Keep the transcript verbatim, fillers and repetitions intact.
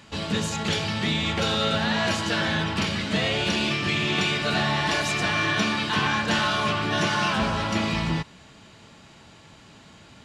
This could be the last time, maybe the last time, I don't know.